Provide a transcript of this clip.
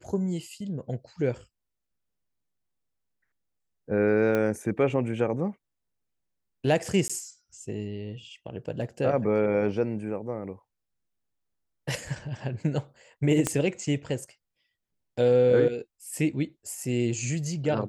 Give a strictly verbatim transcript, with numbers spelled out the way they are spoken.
premier film en couleur? Heu, c'est pas Jean Dujardin? L'actrice, c'est je parlais pas de l'acteur. Ah bah, Jeanne Dujardin alors. Non, mais c'est vrai que tu y es presque. Ah oui? Heu, c'est oui, c'est Judy Ah Garland.